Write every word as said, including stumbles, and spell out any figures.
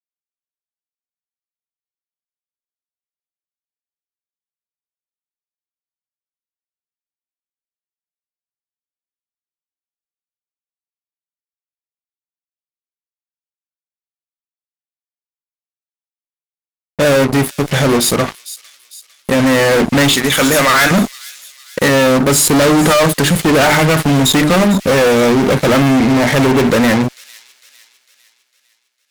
آه، دي فكرة حلوة الصراحة. يعني ماشي، دي خليها معانا. آه، بس لو تعرف تشوف لي بقى حاجة في الموسيقى، آه، يبقى كلام حلو جدا يعني.